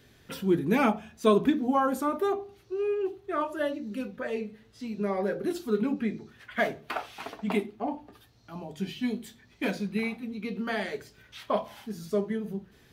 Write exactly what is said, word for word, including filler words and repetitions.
with it. Now, so the people who already signed up, mm, you know what I'm saying, you can get paid sheet and all that. But this is for the new people. Hey, you get, oh, I'm on to shoot. Yes, indeed. Then you get mags. Oh, this is so beautiful.